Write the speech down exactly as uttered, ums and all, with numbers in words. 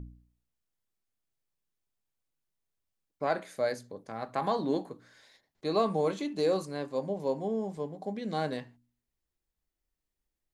Claro que faz, pô. Tá, tá maluco. Pelo amor de Deus, né? Vamos, vamos, vamos combinar, né?